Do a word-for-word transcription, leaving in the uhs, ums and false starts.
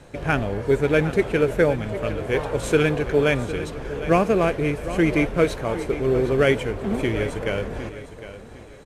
Panel with a lenticular film in front of it, or cylindrical lenses, rather like the three D postcards that were all the rage a few years ago.